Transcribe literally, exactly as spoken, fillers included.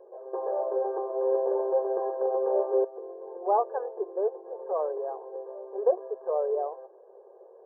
Welcome to this tutorial. In this tutorial,